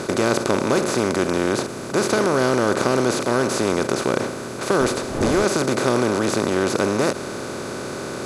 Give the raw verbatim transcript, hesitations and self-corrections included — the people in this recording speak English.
The gas pump might seem good news. This time around, our economists aren't seeing it this way. First, the U S has become in recent years a net